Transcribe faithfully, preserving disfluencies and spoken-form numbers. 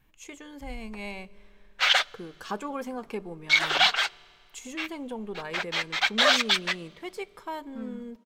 취준생의 그 가족을 생각해 보면 취준생 정도 나이 되면 부모님이 퇴직한 음.